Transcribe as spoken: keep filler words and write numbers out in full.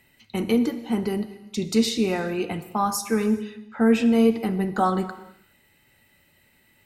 an independent judiciary and fostering Persianate and Bengali